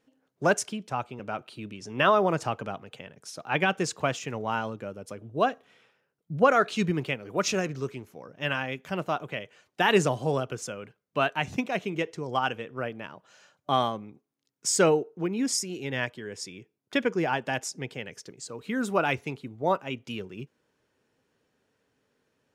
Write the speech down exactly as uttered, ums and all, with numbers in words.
let's keep talking about Q Bs. And now I want to talk about mechanics. So I got this question a while ago that's like, what, what are Q B mechanics? What should I be looking for? And I kind of thought, okay, that is a whole episode, but I think I can get to a lot of it right now. Um, so when you see inaccuracy, typically I, that's mechanics to me. So here's what I think you want ideally.